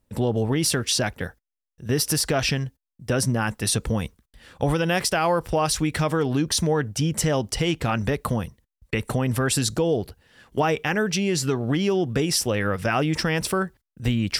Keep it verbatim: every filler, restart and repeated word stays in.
the global research sector. This discussion does not disappoint. Over the next hour plus, we cover Luke's more detailed take on Bitcoin, Bitcoin versus gold, why energy is the real base layer of value transfer, the